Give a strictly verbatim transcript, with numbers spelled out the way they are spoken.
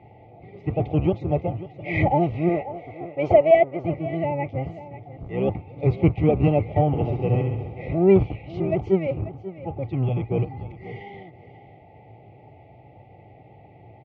C'était pas trop dur ce matin? Un peu, mais j'avais hâte de découvrir ma classe. Et alors, est-ce que tu as bien à apprendre cette année? Oui, je suis motivée. Pourquoi tu aimes bien l'école?